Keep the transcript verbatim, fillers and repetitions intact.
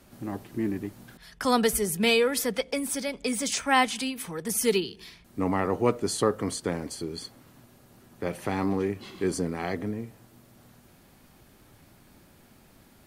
in our community. Columbus's mayor said the incident is a tragedy for the city. No matter what the circumstances, that family is in agony.